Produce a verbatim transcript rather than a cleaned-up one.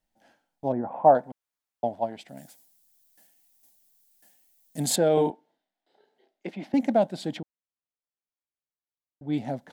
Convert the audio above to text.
with all your heart, with all your strength. And so, if you think about the situation, we have